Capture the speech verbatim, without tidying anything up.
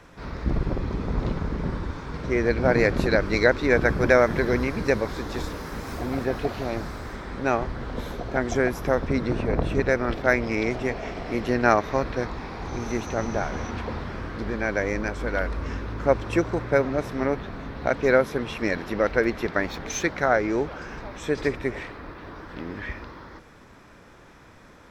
Jeden wariat się na mnie gapi, ja tak udałam, tego nie widzę, bo przecież oni zaczepiają. No, także sto pięćdziesiąt siedem, on fajnie jedzie, jedzie na Ochotę i gdzieś tam dalej, gdy nadaje nasze rady. Kopciuchów pełno, smród papierosem śmierdzi, bo to wiecie Państwo, przy Kaju, przy tych tych